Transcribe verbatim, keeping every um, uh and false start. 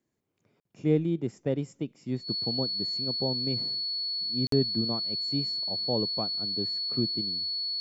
clearly the statistics used to promote the Singapore myth either do not exist or fall apart under scrutiny